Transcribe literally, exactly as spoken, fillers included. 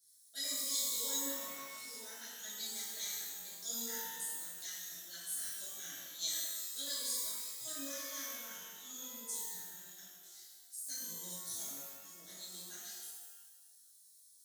ประเด็นที่ผมอ้วนบอกคือว่าแบบมันเป็นอย่างแรกมันเป็นต้นน้ำสำหรับการแบบรักษากฎหมายเนี่ยก็เลยรู้สึกว่าคนบ้านเราอ่ะจริงๆอ่ะมันแบบสั่งลดของอันนี้มีปะ